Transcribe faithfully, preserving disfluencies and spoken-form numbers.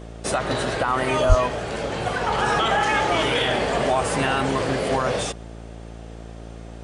Seconds is down eight oh. Wassian looking for it.